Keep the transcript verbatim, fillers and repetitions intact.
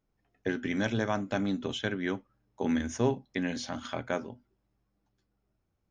El primer levantamiento serbio comenzó en el Sanjacado.